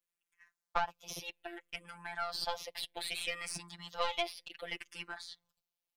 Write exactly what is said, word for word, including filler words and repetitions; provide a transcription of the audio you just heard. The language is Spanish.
Participa en numerosas exposiciones individuales y colectivas.